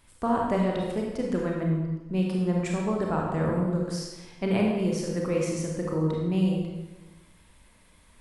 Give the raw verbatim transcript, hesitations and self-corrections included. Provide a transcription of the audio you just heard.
thought that had afflicted the women, making them troubled about their own looks, and envious of the graces of the golden maid.